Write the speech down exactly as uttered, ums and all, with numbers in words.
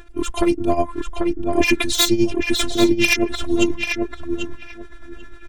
It was quite dark, it was quite dark. As you can see, it was just a white shot, white shot, white shot.